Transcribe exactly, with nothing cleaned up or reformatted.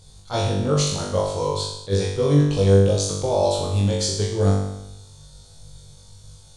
I had nursed my buffaloes, as a billiard player does the balls when he makes a big run.